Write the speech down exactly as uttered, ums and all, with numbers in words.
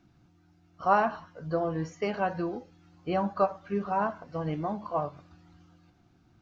Rare dans le cerrado et encore plus rare dans les mangroves.